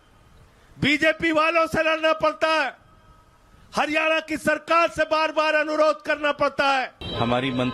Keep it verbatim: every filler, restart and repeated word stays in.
BJP वालों से लड़ना पड़ता है, हरियाणा की सरकार से बार बार अनुरोध करना पड़ता है। हमारी